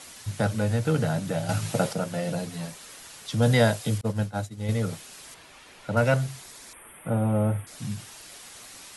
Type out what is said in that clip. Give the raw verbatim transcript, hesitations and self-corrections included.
Perdanya itu udah ada peraturan daerahnya. Cuman ya implementasinya ini loh. Karena kan eh,